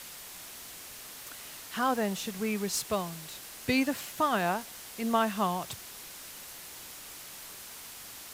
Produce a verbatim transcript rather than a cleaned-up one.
How then should we respond? Be the fire in my heart.